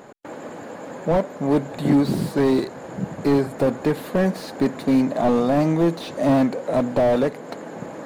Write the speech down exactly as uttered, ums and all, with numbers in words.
What would you say is the difference between a language and a dialect?